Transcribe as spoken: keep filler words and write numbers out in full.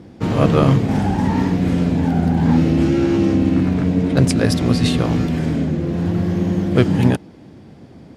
Warte. Grenzleiste muss ich hier überbringen.